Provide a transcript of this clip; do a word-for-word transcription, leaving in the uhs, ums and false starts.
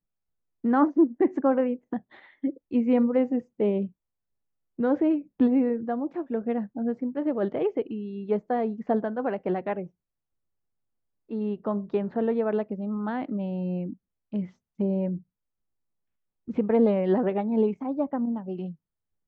No, es gordita. Y siempre es este, no sé, le da mucha flojera. O sea, siempre se voltea y, se- y ya está ahí saltando para que la cargue. Y con quien suelo llevarla, que es mi mamá, me, este, siempre le la regaña y le dice, ay, ya camina, Billy.